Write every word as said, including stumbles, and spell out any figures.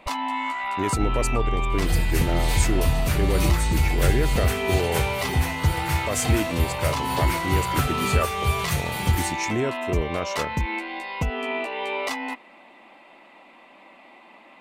Если мы посмотрим, в принципе, на всю эволюцию человека, то последние, скажем так, несколько десятков тысяч лет наша